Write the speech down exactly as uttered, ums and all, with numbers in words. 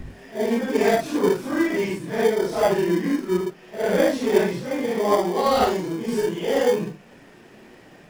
And you really have two or three of these, depending on the size of your youth group, and eventually you have these big, big long lines, at least at the end,